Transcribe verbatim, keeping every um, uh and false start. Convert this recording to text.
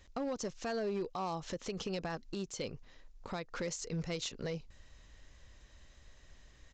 "Oh, what a fellow you are for thinking about eating!" cried Chris impatiently.